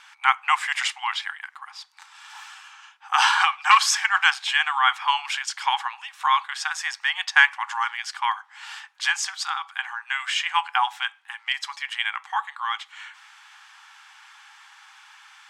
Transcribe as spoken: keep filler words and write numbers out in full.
No, no future spoilers here yet, Chris. Um, no sooner does Jin arrive home, she gets a call from Leapfrog, who says he is being attacked while driving his car. Jin suits up in her new She-Hulk outfit and meets with Eugene in a parking garage.